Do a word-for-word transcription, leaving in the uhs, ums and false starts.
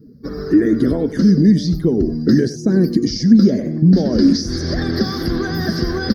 Les grands crus musicaux, le cinq juillet, Moist.